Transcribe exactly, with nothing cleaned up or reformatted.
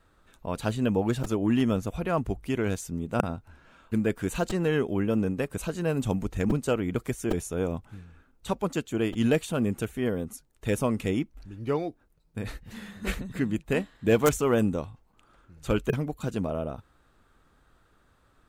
어, 자신의 머그샷을 올리면서 화려한 복귀를 했습니다. 근데 그 사진을 올렸는데 그 사진에는 전부 대문자로 이렇게 쓰여 있어요. 음. 첫 번째 줄에 election interference, 대선 개입. 민경욱. 네. 그 밑에 never surrender, 음. 절대 항복하지 말아라.